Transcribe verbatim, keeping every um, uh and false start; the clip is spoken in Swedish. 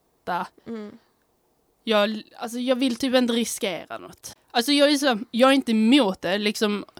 Mm. Jag, alltså jag vill typ inte riskera något. Alltså jag är, så, jag är inte emot det. Liksom,